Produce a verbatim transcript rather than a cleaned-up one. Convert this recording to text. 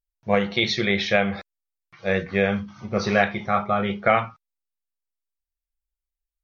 mai készülésem egy igazi lelki táplálékkal.